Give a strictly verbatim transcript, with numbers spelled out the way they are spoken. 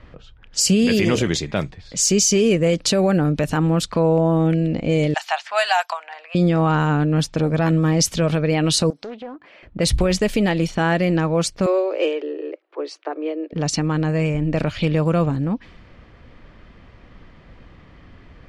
Sí, vecinos y visitantes. Sí, sí. De hecho, bueno, empezamos con eh, la zarzuela, con el guiño a nuestro gran maestro Reveriano Soutullo, después de finalizar en agosto el, pues también la semana de, de Rogelio Groba, ¿no?